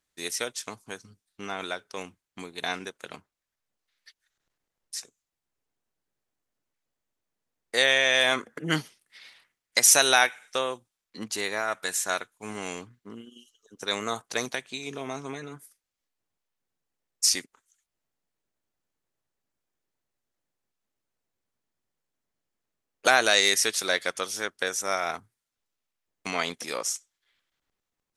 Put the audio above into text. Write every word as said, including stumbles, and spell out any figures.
dieciocho es una lacto muy grande, pero sí. Eh, esa lacto llega a pesar como mm, entre unos treinta kilos más o menos. Sí, la, la de dieciocho, la de catorce pesa como veintidós.